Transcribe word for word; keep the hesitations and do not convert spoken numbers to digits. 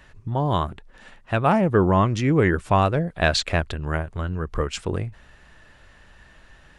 "Maud, have I ever wronged you or your father?" asked Captain Rattlin reproachfully.